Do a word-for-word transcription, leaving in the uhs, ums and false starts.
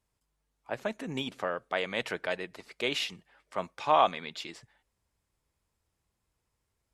I find the need for biometric identification from palm images